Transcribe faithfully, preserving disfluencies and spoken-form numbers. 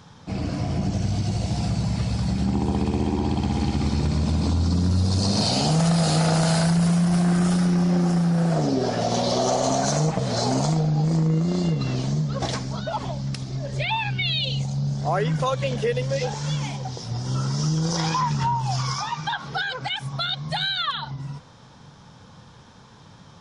Are you fucking kidding me? What the fuck? That's fucked up!